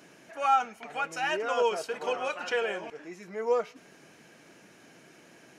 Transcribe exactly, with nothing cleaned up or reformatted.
Vom Quarz zeitlos für die Cold Water Challenge. Das ist mir wurscht.